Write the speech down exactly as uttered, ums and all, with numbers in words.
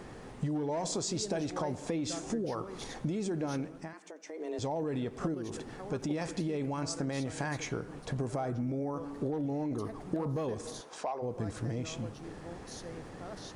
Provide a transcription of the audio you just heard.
You will also see studies called phase four. These are done after treatment is already approved, but the F D A wants the manufacturer to provide more or longer, or both, follow-up information.